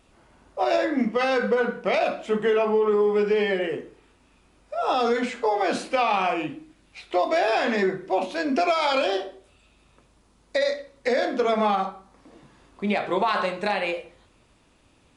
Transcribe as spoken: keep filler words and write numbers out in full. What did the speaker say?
È un bel, bel pezzo che la volevo vedere. Alice, come stai? Sto bene, posso entrare? E entra, ma... Quindi ha provato a entrare